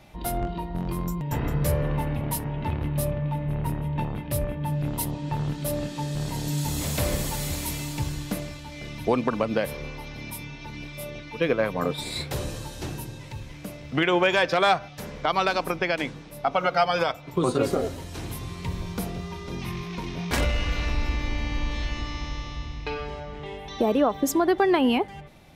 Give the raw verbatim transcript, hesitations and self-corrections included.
Phone पण बंद आहे. कुठे गेलाय माणूस? बीड उभे काय? चला कामाला का प्रत्येकाने? आपण कामाला जा. हो सर. यारी ऑफिस मध्ये पण नाहीये.